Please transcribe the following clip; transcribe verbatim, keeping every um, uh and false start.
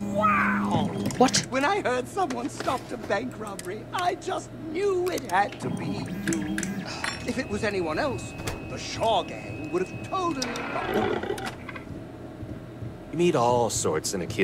Wow! What? When I heard someone stopped a bank robbery, I just knew it had to be you. If it was anyone else, the Shaw gang would have totally... You meet all sorts in a kid.